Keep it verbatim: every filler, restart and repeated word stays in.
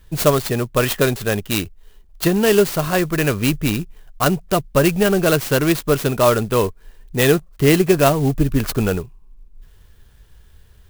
సమస్యను పరిష్కరించడానికి చెన్నైలో సహాయపడిన వీపీ అంత పరిజ్ఞానం గల సర్వీస్ పర్సన్ కావడంతో నేను తేలికగా ఊపిరి పీల్చుకున్నాను.